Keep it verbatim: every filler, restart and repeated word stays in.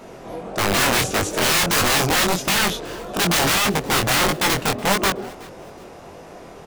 Talvez esta estrada, mas nós estamos trabalhando, cuidando para que tudo